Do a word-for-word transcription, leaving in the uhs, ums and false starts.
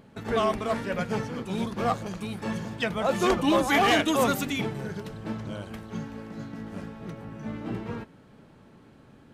Lan bırak gebertin şunu. Dur bırak. Dur. Gebertin şunu. Dur dur beni. Dur sırası değil.